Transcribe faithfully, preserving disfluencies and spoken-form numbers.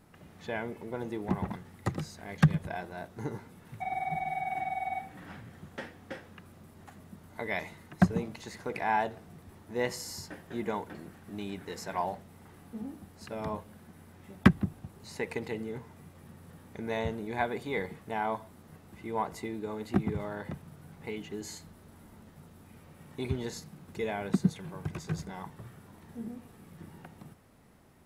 Actually, I'm, I'm going to do one oh one. I actually have to add that. Okay, so then you can just click add. This, you don't need this at all. Mm-hmm. So, just hit continue. And then you have it here. Now, if you want to go into your pages, you can just get out of System Preferences now. Mm-hmm.